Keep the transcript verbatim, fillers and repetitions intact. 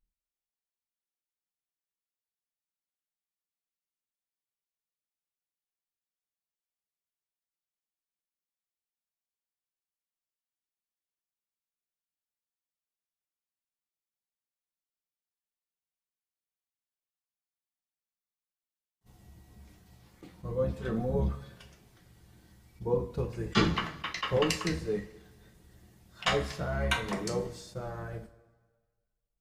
We're going to remove both of the hoses, the high side and the low side.